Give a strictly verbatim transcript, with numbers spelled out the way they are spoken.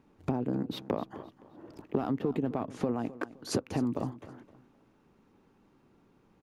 balance, but like I'm talking about for like September.